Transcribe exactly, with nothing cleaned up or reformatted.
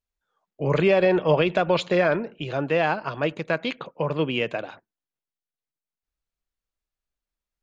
Urriaren hogeita bostean, igandea, hamaiketatik ordu bietara.